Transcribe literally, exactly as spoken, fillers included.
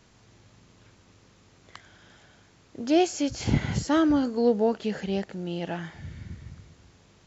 десять самых глубоких рек мира